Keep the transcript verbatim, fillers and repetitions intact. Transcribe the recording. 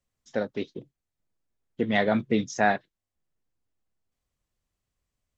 estrategia, que me hagan pensar.